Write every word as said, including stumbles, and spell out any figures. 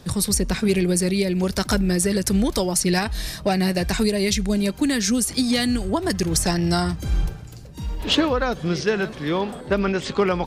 بخصوص التحوير الوزاري المرتقب ما زالت متواصلة، وأن هذا التحوير يجب أن يكون جزئيا ومدروسا. مشاورات ما زالت اليوم، تم الناس كلها